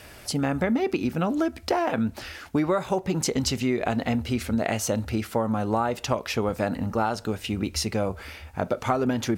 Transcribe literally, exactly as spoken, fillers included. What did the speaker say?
member, maybe even a Lib Dem. We were hoping to interview an M P from the S N P for my live talk show event in Glasgow a few weeks ago, uh, but parliamentary